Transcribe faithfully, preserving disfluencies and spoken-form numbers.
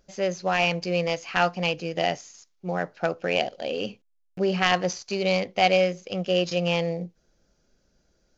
is why I'm doing this. How can I do this more appropriately? We have a student that is engaging in